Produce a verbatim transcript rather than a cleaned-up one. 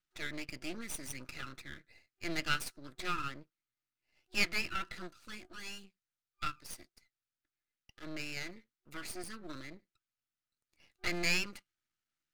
after Nicodemus's encounter in the Gospel of John, yet they are completely opposite. A man versus a woman, a named